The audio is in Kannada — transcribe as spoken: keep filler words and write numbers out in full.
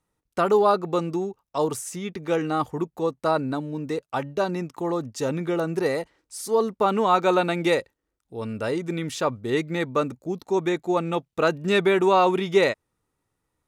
ತಡವಾಗ್ ಬಂದು ಅವ್ರ್ ಸೀಟ್ಗಳ್ನ ಹುಡುಕ್ಕೋತಾ ನಮ್ಮುಂದೆ ಅಡ್ಡ ನಿಂತ್ಕೊಳೋ ಜನ್ಗಳಂದ್ರೆ ಸ್ವಲ್ಪನೂ ಆಗಲ್ಲ ನಂಗೆ, ಒಂದೈದ್ ನಿಮ್ಷ ಬೇಗ್ನೇ ಬಂದ್ ಕೂತ್ಕೋಬೇಕು ಅನ್ನೋ ಪ್ರಜ್ಞೆ ಬೇಡ್ವಾ ಅವ್ರಿಗೆ?!